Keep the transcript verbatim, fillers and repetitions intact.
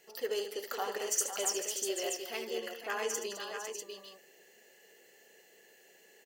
cultivated Congress as if he were ten-year prize-winning